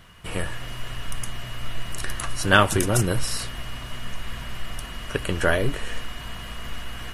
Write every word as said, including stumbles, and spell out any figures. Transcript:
here. So now if we run this, click and drag,